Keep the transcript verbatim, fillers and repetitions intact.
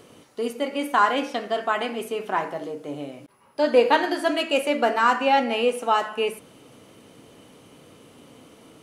तो इस तरह के सारे शंकरपारे हम इसे फ्राई कर लेते हैं। तो देखा ना दोस्तों हमने कैसे बना दिया नए स्वाद के